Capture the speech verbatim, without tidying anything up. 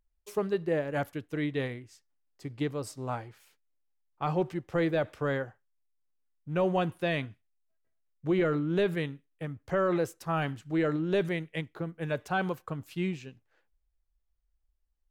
from the dead after three days to give us life. I hope you pray that prayer. Know one thing. We are living in perilous times. We are living in, com- in a time of confusion.